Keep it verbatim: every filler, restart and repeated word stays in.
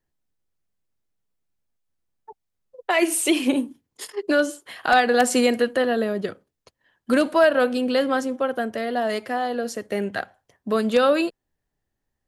Ay, sí. Nos... A ver, la siguiente te la leo yo. Grupo de rock inglés más importante de la década de los setenta. Bon Jovi,